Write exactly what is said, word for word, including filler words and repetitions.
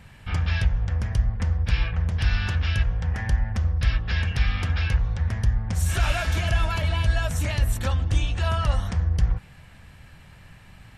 Solo quiero bailar los hits contigo.